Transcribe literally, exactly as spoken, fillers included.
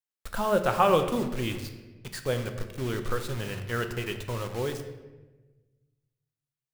Call it a hollow too, please, exclaimed the peculiar person in an irritated tone of voice.